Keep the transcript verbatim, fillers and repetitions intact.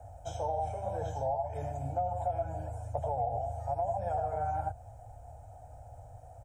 So through this lock in no time at all, and on the other hand